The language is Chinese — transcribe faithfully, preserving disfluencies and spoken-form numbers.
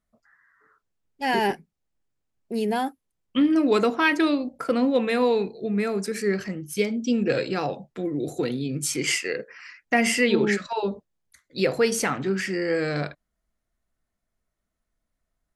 那你呢？嗯，我的话就可能我没有，我没有就是很坚定的要步入婚姻，其实，但是有时嗯候也会想，就是